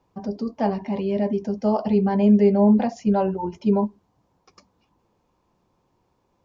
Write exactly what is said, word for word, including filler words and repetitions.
tutta la carriera di Totò rimanendo in ombra sino all'ultimo.